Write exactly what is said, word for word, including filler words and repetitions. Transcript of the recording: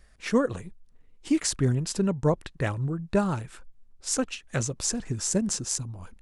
Shortly, he experienced an abrupt downward dive, such as upset his senses somewhat.